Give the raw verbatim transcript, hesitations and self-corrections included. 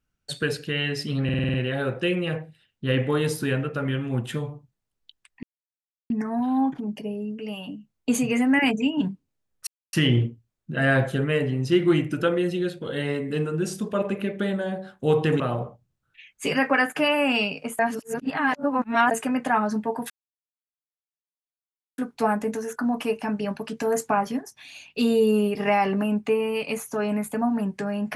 después que es ingeniería geotecnia y ahí voy estudiando también mucho. No, qué increíble. ¿Y sigues en Medellín? Sí, eh, aquí en Medellín sigo y tú también sigues, por- eh, ¿en dónde es tu parte? Qué pena, o te mudado. Sí, ¿recuerdas que estás algo más es que mi trabajo es un poco fluctuante, entonces como que cambié un poquito de espacios y realmente estoy en este momento en